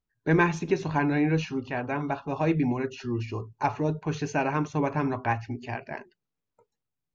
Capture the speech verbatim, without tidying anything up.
به محضی که سخنرانی را شروع کردم وقفه‌های بیمورد شروع شد. افراد پشت سر هم صحبتم را قطع می‌کردند.